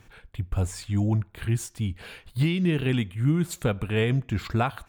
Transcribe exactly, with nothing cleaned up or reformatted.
Die Passion Christi, jene religiös verbrämte Schlacht